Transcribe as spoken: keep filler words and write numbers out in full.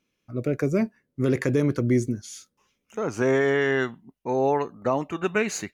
על הפרק הזה, ולקדם את הביזנס. זה, or down to the basic.